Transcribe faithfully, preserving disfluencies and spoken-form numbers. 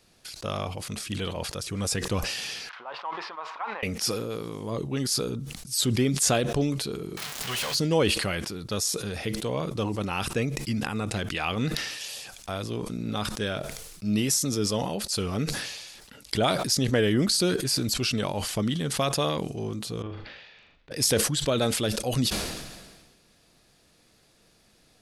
Da hoffen viele drauf, dass Jonas Hector vielleicht noch ein bisschen was dranhängt. War übrigens äh, zu dem Zeitpunkt äh, durchaus eine Neuigkeit, dass äh, Hector darüber nachdenkt, in anderthalb Jahren, also nach der nächsten Saison aufzuhören. Klar, ist nicht mehr der Jüngste, ist inzwischen ja auch Familienvater und äh, ist der Fußball dann vielleicht auch nicht